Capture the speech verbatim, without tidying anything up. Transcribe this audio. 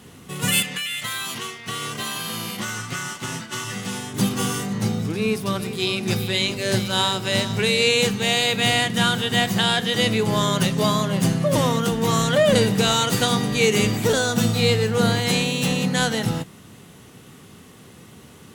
Please won't you keep your fingers off it, please, baby, don't you dare touch it if you want it, want it, want it, want it, gotta come get it, come and get it, well, ain't nothing